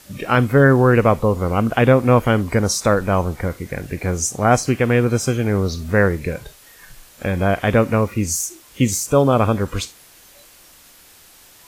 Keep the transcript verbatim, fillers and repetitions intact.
I'm very worried about both of them. I'm, I don't know if I'm going to start Dalvin Cook again, because last week I made the decision and it was very good. And I, I don't know if he's he's still not one hundred percent.